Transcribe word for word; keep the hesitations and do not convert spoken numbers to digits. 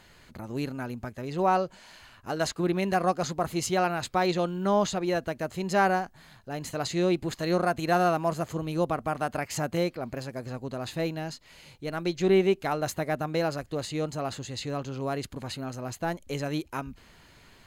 reduir-ne l'impacte visual, el descobriment de roca superficial en espais on no s'havia detectat fins ara, la instal·lació i posterior retirada de morts de formigó per part de Traxatec, l'empresa que executa les feines, i en àmbit jurídic cal destacar també les actuacions de l'Associació dels Usuaris Professionals de l'Estany, és a dir, amb